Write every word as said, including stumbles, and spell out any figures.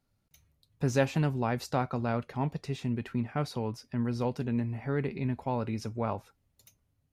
Possession of livestock allowed competition between households and resulted in inherited inequalities of wealth.